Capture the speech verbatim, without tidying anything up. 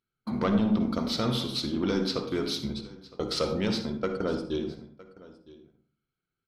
Компонентом консенсуса является ответственность, как совместной, так и раздельной.